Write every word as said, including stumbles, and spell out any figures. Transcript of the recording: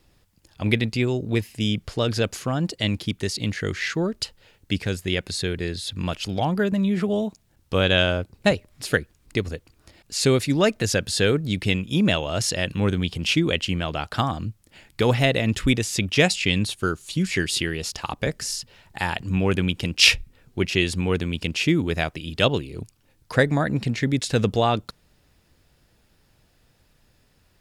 I'm going to deal with the plugs up front and keep this intro short because the episode is much longer than usual. But uh, hey, it's free. Deal with it. So if you like this episode, you can email us at more than we can chew at gmail dot com. Go ahead and tweet us suggestions for future serious topics at more than we can ch, which is more than we can chew without the E W. Craig Martin contributes to the blog